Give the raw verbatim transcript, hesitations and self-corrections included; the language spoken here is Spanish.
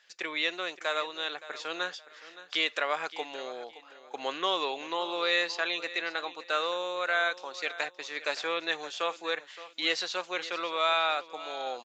distribuyendo en cada una de las personas que trabaja como, como nodo. Un nodo es alguien que tiene una computadora con ciertas especificaciones, un software, y ese software solo va como